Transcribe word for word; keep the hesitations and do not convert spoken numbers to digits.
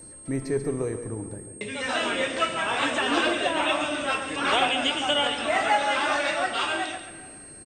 మీ చేతుల్లో ఎప్పుడు ఉంటాయి.